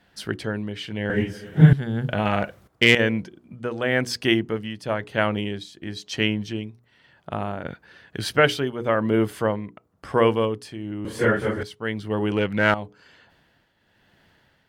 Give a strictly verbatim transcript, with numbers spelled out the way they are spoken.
return missionaries. Mm-hmm. Uh, and the landscape of Utah County is is changing, uh, especially with our move from Provo to Saratoga Springs, where we live now.